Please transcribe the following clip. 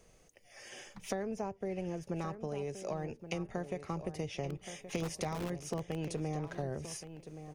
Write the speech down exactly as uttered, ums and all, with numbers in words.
Firms operating as monopolies or in imperfect competition face downward-sloping demand curves.